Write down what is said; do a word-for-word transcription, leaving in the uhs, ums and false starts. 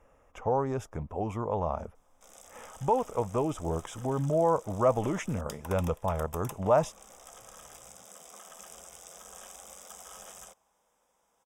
notorious composer alive. Both of those works were more revolutionary than the Firebird, less